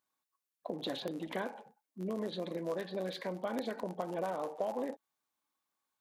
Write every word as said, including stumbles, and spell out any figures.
Com ja s'ha indicat, només el remoreig de les campanes acompanyarà al poble